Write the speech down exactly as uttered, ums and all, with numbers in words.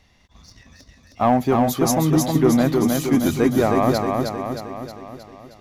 À environ soixante-dix kilomètres au sud d'Agara,